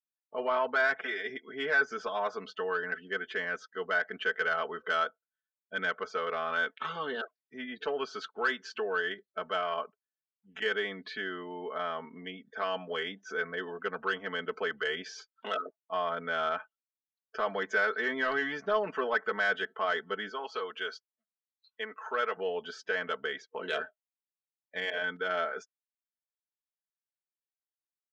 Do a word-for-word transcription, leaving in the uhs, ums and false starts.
a while back. He, he has this awesome story, and if you get a chance, go back and check it out. We've got an episode on it. Oh, yeah. He told us this great story about getting to um, meet Tom Waits, and they were going to bring him in to play bass yeah. on uh, Tom Waits. And, you know, he's known for, like, the magic pipe, but he's also just incredible, just stand-up bass player. Yeah. And uh,